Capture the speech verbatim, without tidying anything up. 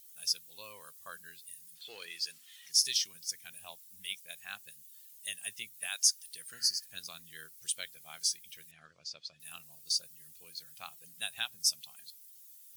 I said below are partners and employees and constituents that kind of help make that happen. And I think that's the difference. It depends on your perspective. Obviously, you can turn the hourglass upside down and all of a sudden your employees are on top. And that happens sometimes.